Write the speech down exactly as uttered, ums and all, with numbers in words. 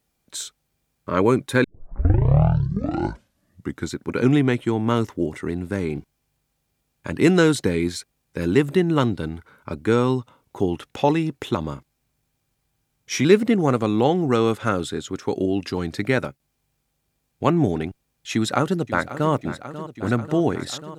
I won't tell you, because it would only make your mouth water in vain. And in those days there lived in London a girl called Polly Plummer. She lived in one of a long row of houses which were all joined together. One morning she was out in the back garden when a boy